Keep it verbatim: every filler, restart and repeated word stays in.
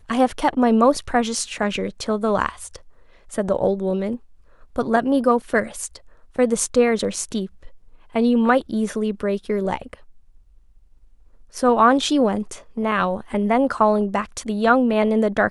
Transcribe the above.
"I have kept my most precious treasure till the last," said the old woman. "But let me go first, for the stairs are steep, and you might easily break your leg." So on she went, now and then calling back to the young man in the dark